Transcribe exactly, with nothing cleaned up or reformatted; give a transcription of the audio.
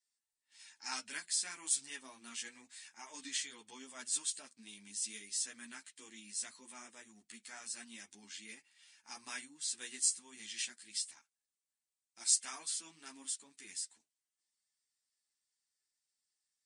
A drak sa rozhneval na ženu a odišiel bojovať s ostatnými z jej semena, ktorí zachovávajú prikázania Božie a majú svedectvo Ježiša Krista. A stál som na morskom piesku.